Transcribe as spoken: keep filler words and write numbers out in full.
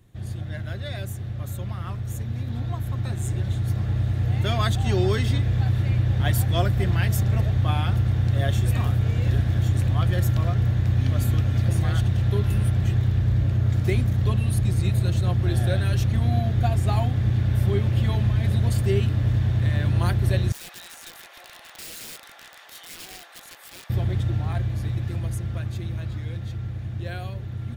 Sim, a verdade é essa. Passou uma aula sem nenhuma fantasia. Então eu acho que hoje a escola que tem mais que se preocupar é a X nove. A X nove é a escola que passou assim, acho que de todos os, de, dentro de todos os quesitos da X nove Paulistana, é. acho que o casal foi o que eu mais gostei. É, o Marcos L. Principalmente do Marcos, ele tem uma simpatia irradiante. E é